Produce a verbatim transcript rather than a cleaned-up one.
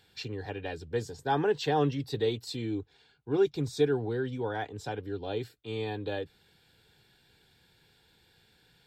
you're headed as a business. Now, I'm going to challenge you today to really consider where you are at inside of your life and uh,